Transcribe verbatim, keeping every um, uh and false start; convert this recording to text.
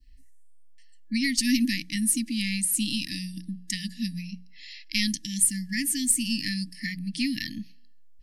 We are joined by N C P A C E O Doug Hoey and also Redzel C E O Craig McEwen.